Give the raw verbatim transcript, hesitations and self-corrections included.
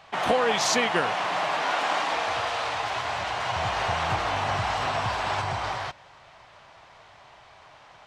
Corey Seager.